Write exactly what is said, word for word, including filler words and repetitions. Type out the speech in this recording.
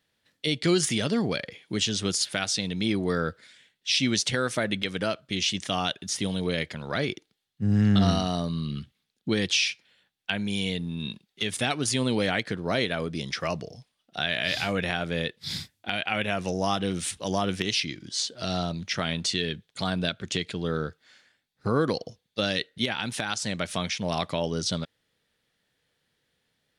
It goes the other way, which is what's fascinating to me, where she was terrified to give it up because she thought it's the only way I can write. Mm. Um, which, I mean, if that was the only way I could write, I would be in trouble. I, I, I would have it. I, I would have a lot of a lot of issues um, trying to climb that particular hurdle. But yeah, I'm fascinated by functional alcoholism.